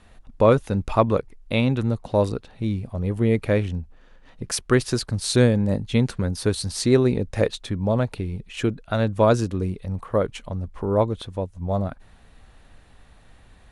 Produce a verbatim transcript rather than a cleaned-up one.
Both in public and in the closet, he, on every occasion, expressed his concern that gentlemen so sincerely attached to monarchy should unadvisedly encroach on the prerogative of the monarch.